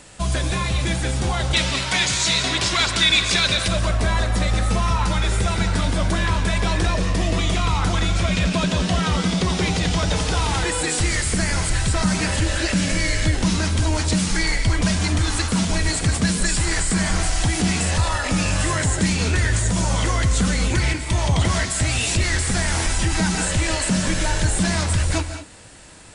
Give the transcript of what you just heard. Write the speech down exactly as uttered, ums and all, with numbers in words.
Tonight, this is work and profession. We trust in each other, so we're bound to take it far. When the summer comes around, they gon' know who we are. When he traded for the world, we're reaching for the stars. This is Here Sounds. Sorry if you couldn't hear it. We will influence your spirit. We're making music for winners, cause this is Here Sounds. We mix our heat, your esteem, lyrics for your dream, written for your team. Here Sounds. You got the skills, we got the sounds. Come